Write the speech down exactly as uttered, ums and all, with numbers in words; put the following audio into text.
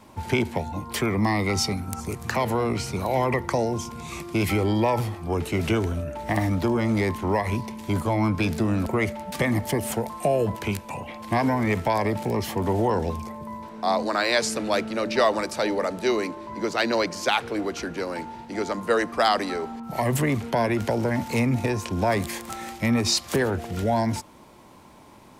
People through the magazines, the covers, the articles. If you love what you're doing and doing it right, you're going to be doing great benefit for all people, not only the bodybuilders, for the world. Uh, when I asked him, like, you know, Joe, I want to tell you what I'm doing, he goes, I know exactly what you're doing. He goes, I'm very proud of you. Every bodybuilder in his life, in his spirit, wants